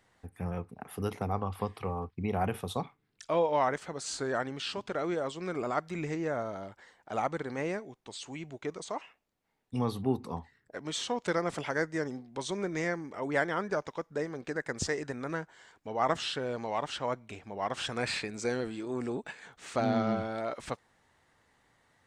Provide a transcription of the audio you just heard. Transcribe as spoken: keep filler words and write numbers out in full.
كان- فضلت العبها فتره كبيره، عارفها صح؟ اه اه عارفها، بس يعني مش شاطر قوي. اظن الالعاب دي اللي هي العاب الرماية والتصويب وكده، صح؟ مظبوط اه. مش شاطر انا في الحاجات دي، يعني بظن ان هي، او يعني عندي اعتقاد دايما كده كان سائد ان انا ما بعرفش ما بعرفش اوجه، ما بعرفش انشن زي ما بيقولوا. ف امم. ف